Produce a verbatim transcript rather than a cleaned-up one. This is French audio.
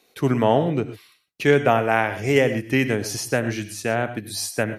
tout le monde que dans la réalité d'un système judiciaire et du système